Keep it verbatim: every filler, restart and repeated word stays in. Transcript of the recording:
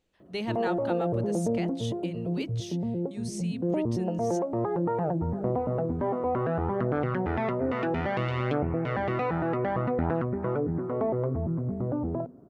They have now come up with a sketch in which you see Britain's